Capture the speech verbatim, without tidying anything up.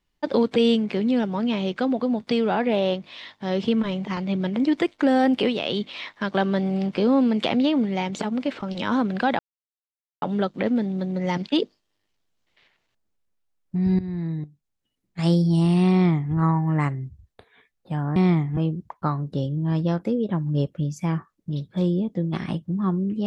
thích ưu tiên kiểu như là mỗi ngày thì có một cái mục tiêu rõ ràng, rồi khi mà hoàn thành thì mình đánh dấu tích lên kiểu vậy, hoặc là mình kiểu mình cảm giác mình làm xong cái phần nhỏ rồi mình có động động lực để mình mình mình làm tiếp. Ừm, hay nha, ngon lành. Trời ơi, à, còn chuyện ờ, giao tiếp với đồng nghiệp thì sao? Nhiều khi á, tôi ngại cũng không dám